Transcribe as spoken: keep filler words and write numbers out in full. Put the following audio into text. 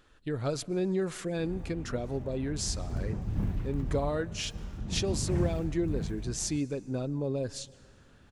Your husband and your friend can travel by your side, and guards shall surround your litter to see that none molest